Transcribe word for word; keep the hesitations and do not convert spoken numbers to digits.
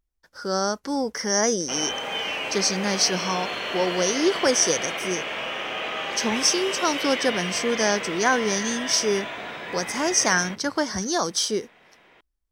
和不可以，这是那时候我唯一会写的字。重新创作这本书的主要原因是，我猜想这会很有趣。